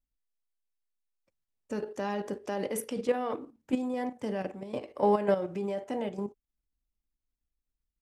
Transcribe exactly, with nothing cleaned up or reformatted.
Total, total. Es que yo vine a enterarme, o bueno, vine a tener